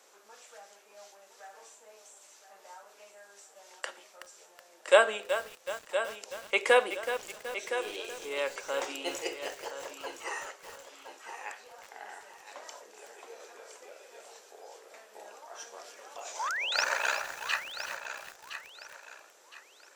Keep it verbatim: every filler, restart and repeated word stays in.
would much rather deal with rattlesnakes and alligators than Cubby, Cubby, Cubby, hey Cubby, Cubby, hey Cubby, yeah Cubby, yeah Cubby.